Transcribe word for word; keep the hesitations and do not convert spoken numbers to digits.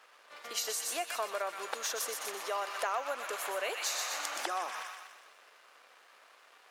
Ist das die Kamera, wo du schon seit einem Jahr dauernd davor redest? Ja.